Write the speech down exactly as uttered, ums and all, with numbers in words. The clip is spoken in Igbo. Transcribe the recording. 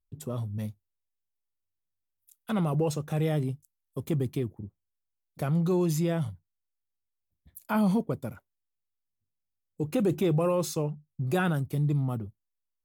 otu ahụ mee. Ana m agba ọsọ karịa gị, oke bekee kwuru, ka m gaa ozi ahụ. Ahụhụ kwetara. Oke bekee gbara ọsọ gaa na nke ndị mmadụ.